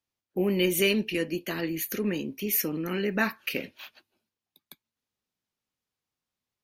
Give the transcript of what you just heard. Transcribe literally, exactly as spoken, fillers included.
Un esempio di tali strumenti sono le bacche.